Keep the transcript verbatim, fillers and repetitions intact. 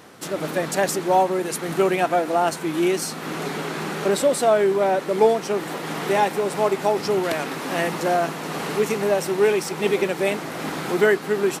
It's got the fantastic rivalry that's been building up over the last few years, but it's also uh, the launch of the A F L's multicultural round, and uh, we think that that's a really significant event. We're very privileged